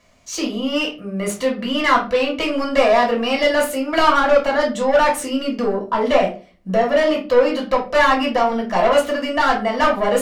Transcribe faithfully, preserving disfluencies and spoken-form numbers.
ಛೀ, mister bean ಆ painting ಮುಂದೆ ಅದ್ರ ಮೇಲೆಲ್ಲ ಸಿಂಬಳ ಹಾರೋ ತರ ಜೋರಾಗಿ ಸೀನಿದ್ದು ಅಲ್ದೆ ಬೆವರಲ್ಲಿ ತೊಯ್ದು ತೊಪ್ಪೆ ಆಗಿದ್ದ ಅವನ ಕರವಸ್ತ್ರದಿಂದ ಅದ್ನೆಲ್ಲ ಒರೆಸ್